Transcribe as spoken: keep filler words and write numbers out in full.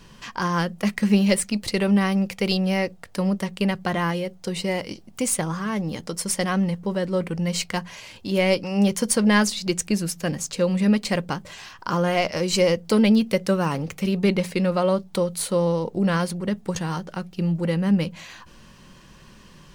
A takový hezký přirovnání, který mě k tomu taky napadá, je to, že ty selhání a to, co se nám nepovedlo do dneška, je něco, co v nás vždycky zůstane, z čeho můžeme čerpat, ale že to není tetování, který by definovalo to, co u nás bude pořád a kým budeme my.